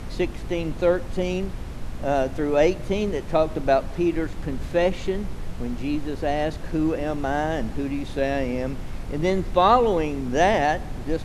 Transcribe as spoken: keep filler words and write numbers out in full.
sixteen thirteen uh, through eighteen that talked about Peter's confession when Jesus asked, "Who am I and who do you say I am?" And then following that, just